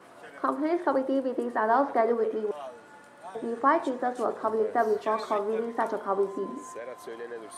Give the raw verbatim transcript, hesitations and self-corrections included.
Company's committee meetings are now scheduled weekly. We find reasons to a committee before convening such a committee.